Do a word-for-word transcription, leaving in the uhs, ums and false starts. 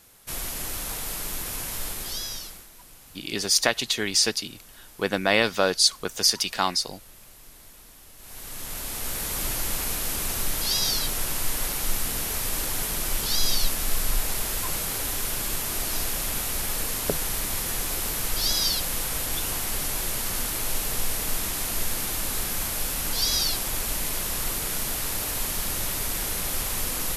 Is a statutory city where the mayor votes with the city council.